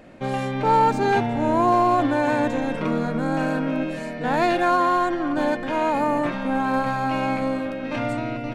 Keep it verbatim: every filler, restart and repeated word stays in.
But a poor murdered woman laid on the cold ground.